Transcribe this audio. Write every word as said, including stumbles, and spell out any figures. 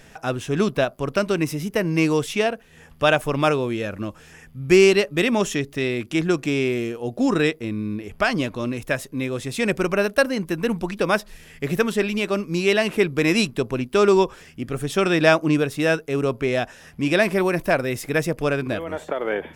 absoluta. Por tanto, necesitan negociar para formar gobierno. Ver, veremos este, qué es lo que ocurre en España con estas negociaciones, pero para tratar de entender un poquito más, es que estamos en línea con Miguel Ángel Benedicto, politólogo y profesor de la Universidad Europea. Miguel Ángel, buenas tardes, gracias por atendernos. Muy buenas tardes.